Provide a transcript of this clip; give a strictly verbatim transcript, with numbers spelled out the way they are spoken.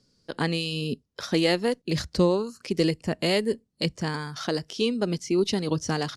אני חייבת לכתוב כדי לתעד את החלקים במציאות שאני רוצה להכניס.